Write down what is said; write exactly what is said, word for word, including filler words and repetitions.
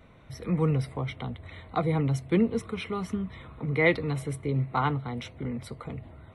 im Bundesvorstand. Aber wir haben das Bündnis geschlossen, um Geld in das System Bahn reinspülen zu können.